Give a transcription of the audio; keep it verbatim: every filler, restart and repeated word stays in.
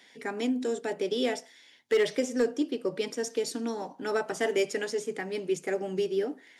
medicamentos, baterías, pero es que es lo típico, piensas que eso no, no va a pasar. De hecho, no sé si también viste algún vídeo